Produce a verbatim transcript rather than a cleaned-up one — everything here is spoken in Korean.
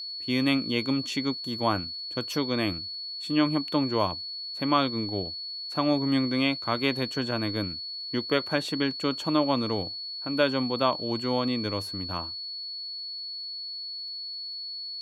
비은행 예금취급기관, 저축은행, 신용협동조합, 새마을금고, 상호금융 등의 가계대출 잔액은 육백팔십일조 천억 원으로 한 달 전보다 오조 원이 늘었습니다.